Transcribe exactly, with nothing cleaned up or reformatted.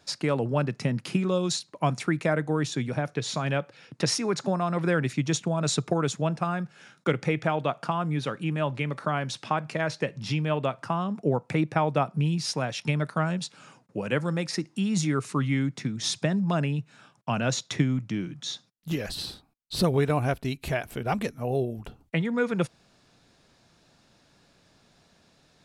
scale of one to ten kilos on three categories. So you'll have to sign up to see what's going on over there. And if you just want to support us one time, go to paypal dot com, use our email, gameofcrimespodcast at gmail dot com or paypal dot me slash gameofcrimes. Whatever makes it easier for you to spend money on us two dudes. Yes. So we don't have to eat cat food. I'm getting old. And you're moving to